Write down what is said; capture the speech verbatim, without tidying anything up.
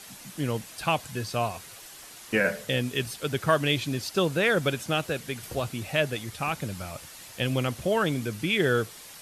you know, topped this off. Yeah. And it's the carbonation is still there, but it's not that big fluffy head that you're talking about. And when I'm pouring the beer,